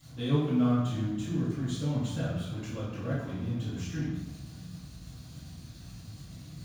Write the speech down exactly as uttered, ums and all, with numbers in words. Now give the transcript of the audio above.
They opened onto two or three stone steps which led directly into the street.